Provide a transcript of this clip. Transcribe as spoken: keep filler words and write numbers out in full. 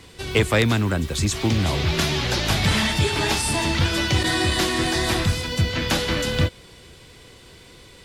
F M noranta-sis punt nou.